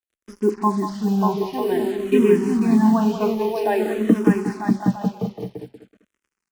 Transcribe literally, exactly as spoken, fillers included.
to obviously not kill it. It is in a way that it's like